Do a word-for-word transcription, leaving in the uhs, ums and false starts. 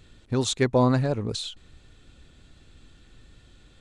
He'll skip on ahead of us.